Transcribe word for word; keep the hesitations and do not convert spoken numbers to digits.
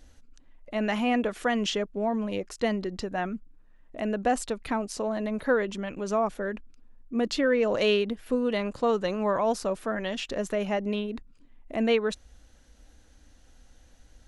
and the hand of friendship warmly extended to them, and the best of counsel and encouragement was offered. Material aid, food and clothing were also furnished as they had need, and they were